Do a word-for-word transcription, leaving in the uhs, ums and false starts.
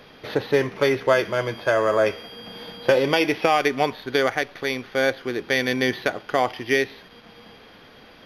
Processing, please wait momentarily. So it may decide it wants to do a head clean first with it being a new set of cartridges.